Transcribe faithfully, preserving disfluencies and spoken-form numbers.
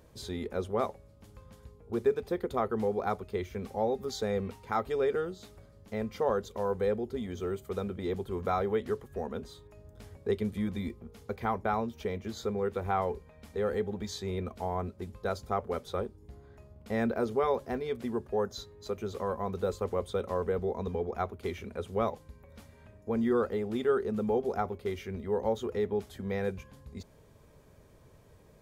see as well. Within the TickerTalker mobile application, all of the same calculators and charts are available to users for them to be able to evaluate your performance. They can view the account balance changes similar to how they are able to be seen on the desktop website. And as well, any of the reports such as are on the desktop website are available on the mobile application as well. When you're a leader in the mobile application, you are also able to manage these